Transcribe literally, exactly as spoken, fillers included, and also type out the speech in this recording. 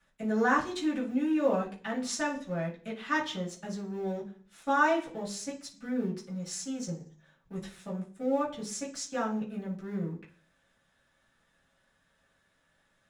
In the latitude of New York and southward, it hatches as a rule five or six broods in a season, with from four to six young in a brood.